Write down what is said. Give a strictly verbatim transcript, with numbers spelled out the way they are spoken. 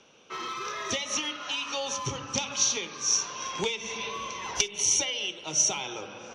Desert Eagles Productions with Insane Asylum.